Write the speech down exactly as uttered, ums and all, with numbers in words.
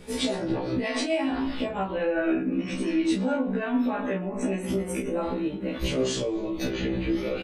De aceea, stimată Mihtivici, vă rugăm foarte mult să ne spuneți câteva cuvinte. Și o să vă